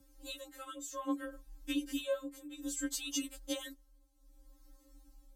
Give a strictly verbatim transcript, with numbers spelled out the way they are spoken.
Even coming stronger, B P O can be the strategic and